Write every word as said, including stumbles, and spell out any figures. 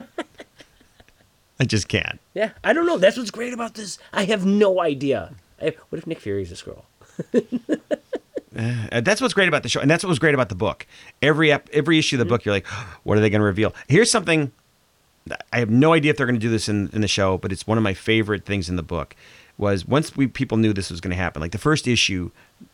I just can't. Yeah, I don't know. That's what's great about this. I have no idea. I, what if Nick Fury's a Skrull? uh, that's what's great about the show, and that's what was great about the book. Every ep- every issue of the mm-hmm. book, you're like, what are they going to reveal? Here's something. I have no idea if they're going to do this in, in the show, but it's one of my favorite things in the book. Was once we people knew this was going to happen, like the first issue,